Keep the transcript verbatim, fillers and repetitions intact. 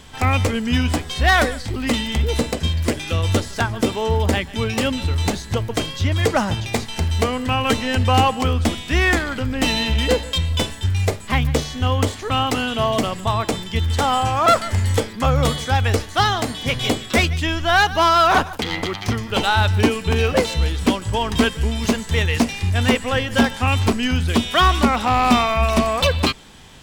Country music, seriously. We love the sounds of old Hank Williams, Ernest Tubb, and Jimmy Rogers. Moon Mulligan, Bob Wills were dear to me. Hank Snow strumming on a Martin guitar. Merle Travis thumb picking eight to the bar. They were true to life hillbillies, raised on cornbread, booze, and Phillies, and they played their country music from their heart.